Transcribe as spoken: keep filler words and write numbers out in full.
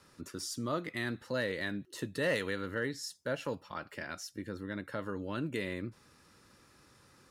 To Smug and Play, and today we have a very special podcast because we're going to cover one game